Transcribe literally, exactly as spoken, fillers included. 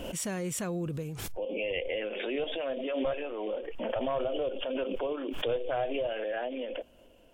esa, esa urbe? Porque el río se metió en varios lugares. Estamos hablando del centro del pueblo, toda esa área de Daña,